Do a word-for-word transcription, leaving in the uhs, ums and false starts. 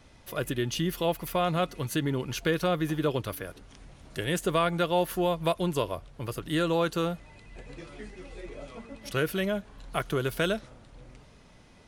als sie den Chief raufgefahren hat und zehn Minuten später, wie sie wieder runterfährt. Der nächste Wagen, der rauffuhr, war unserer. Und was habt ihr, Leute? Sträflinge? Aktuelle Fälle?